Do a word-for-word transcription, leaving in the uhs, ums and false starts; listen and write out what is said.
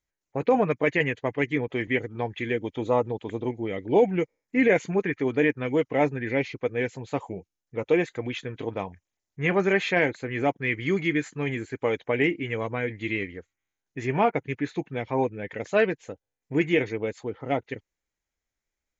Потом она протянет по опрокинутую вверх дном телегу то за одну, то за другую оглоблю или осмотрит и ударит ногой праздно лежащую под навесом саху, готовясь к обычным трудам. Не возвращаются внезапные вьюги весной, не засыпают полей и не ломают деревьев. Зима, как неприступная холодная красавица, выдерживает свой характер